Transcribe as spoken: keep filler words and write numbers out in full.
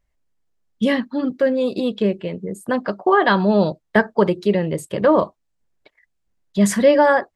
いや、本当にいい経験です。なんかコアラも抱っこできるんですけど、いや、それが